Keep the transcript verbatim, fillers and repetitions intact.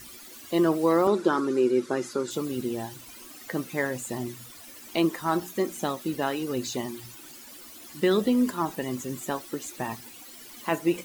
In a world dominated by social media, comparison, and constant self-evaluation, building confidence and self-respect has become